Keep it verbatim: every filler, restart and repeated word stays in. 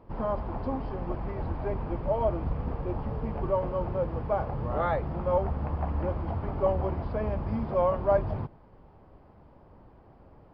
Constitution with these executive orders that you people don't know nothing about. Right. You know, just to speak on what he's saying, these are unrighteous